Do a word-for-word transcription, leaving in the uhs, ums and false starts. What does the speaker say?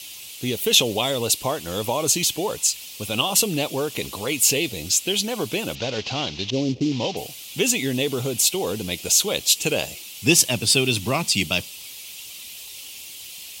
the official wireless partner of Odyssey Sports. With an awesome network and great savings, there's never been a better time to join T-Mobile. Visit your neighborhood store to make the switch today. This episode is brought to you by